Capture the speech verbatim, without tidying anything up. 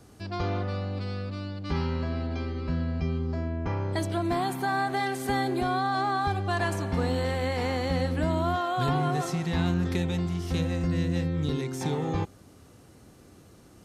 Es promesa del Señor para su pueblo. Bendeciré al que bendijere mi elección.